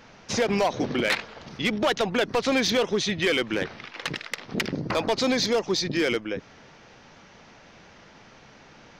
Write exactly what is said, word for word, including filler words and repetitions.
Все нахуй, блядь. Ебать, там, блядь, пацаны сверху сидели, блядь. Там пацаны сверху сидели, блядь.